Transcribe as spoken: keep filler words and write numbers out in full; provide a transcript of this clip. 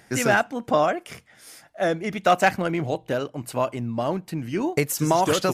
im Apple Park. Ähm, ich bin tatsächlich noch in meinem Hotel, und zwar in Mountain View. Jetzt das machst du das